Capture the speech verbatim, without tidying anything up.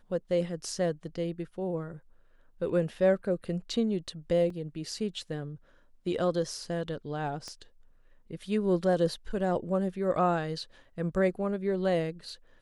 what they had said the day before. But when Ferko continued to beg and beseech them, the eldest said at last, "If you will let us put out one of your eyes and break one of your legs,